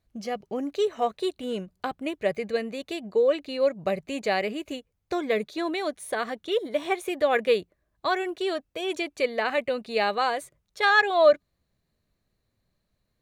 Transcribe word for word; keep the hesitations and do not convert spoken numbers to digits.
जब उनकी hockey team अपने प्रतिद्वंद्वी के गोल की ओर बढ़ती जा रही थी तो लड़कियों में उत्साह की लहर सी दौड़ गई और उनकी उत्तेजित चिल्लाहटों की आवाज चारों ओर।